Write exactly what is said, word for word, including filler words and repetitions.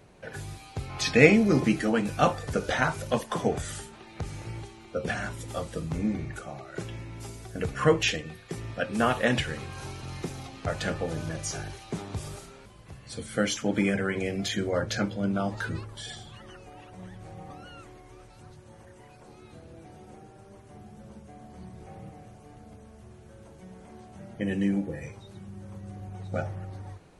Today we'll be going up the path of Koth, the path of the moon card, and approaching, but not entering, our temple in Netzach. So first we'll be entering into our temple in Malkut. In a new way. Well,